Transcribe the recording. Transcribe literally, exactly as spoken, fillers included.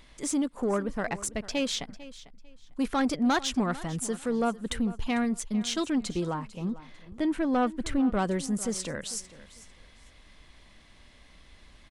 is in accord with our expectation. We find it much more offensive for love between parents and children to be lacking than for love between brothers and sisters.